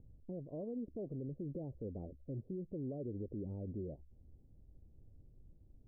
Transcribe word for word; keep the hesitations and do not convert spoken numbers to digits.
I have already spoken to Missus Gasser about it, and she is delighted with the idea.